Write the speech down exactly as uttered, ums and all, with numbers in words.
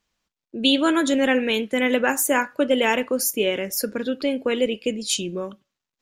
Vivono generalmente nelle basse acque delle aree costiere, soprattutto in quelle ricche di cibo.